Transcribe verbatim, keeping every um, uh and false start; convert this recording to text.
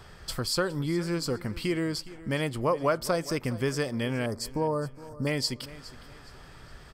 For certain users or computers, manage what websites they can visit in Internet Explorer, manage security.